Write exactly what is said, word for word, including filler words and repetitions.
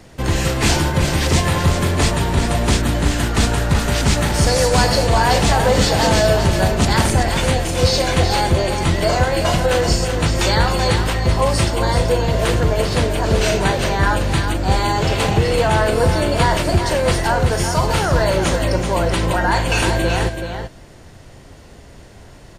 So you're watching live coverage of the NASA Phoenix mission and its very first downlink post-landing information coming in right now. And we are looking at pictures of the solar arrays deployed from what I can see, Dan.